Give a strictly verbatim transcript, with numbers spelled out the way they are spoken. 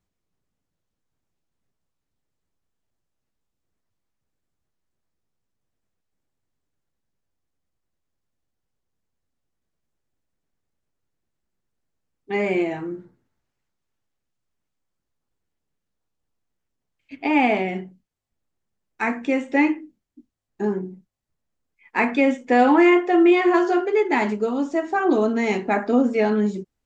É, é, a questão é, ah, a questão é também a razoabilidade, igual você falou, né? quatorze anos de